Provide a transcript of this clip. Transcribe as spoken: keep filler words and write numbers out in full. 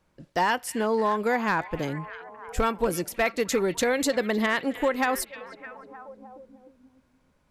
That's no longer happening. Trump was expected to return to the Manhattan courthouse